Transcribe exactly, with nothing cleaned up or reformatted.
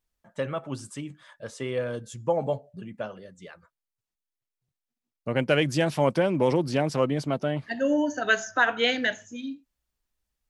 tellement positive. C'est euh, du bonbon de lui parler à Diane. Donc, on est avec Diane Fontaine. Bonjour, Diane, ça va bien ce matin? Allô, ça va super bien, merci.